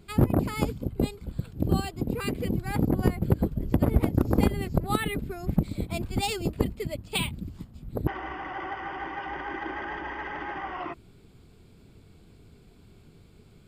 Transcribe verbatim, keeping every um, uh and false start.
advertisement for the Tracksuit Wrestler that said it's waterproof, and today we put it to the test.